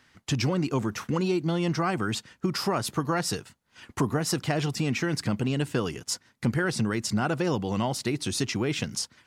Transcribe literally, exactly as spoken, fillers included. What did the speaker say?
to join the over twenty-eight million drivers who trust Progressive. Progressive Casualty Insurance Company and Affiliates. Comparison rates not available in all states or situations.